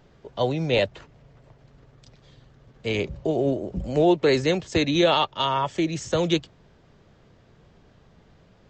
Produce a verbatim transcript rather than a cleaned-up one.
ao Inmetro. É, o, um outro exemplo seria a, a aferição de equipamentos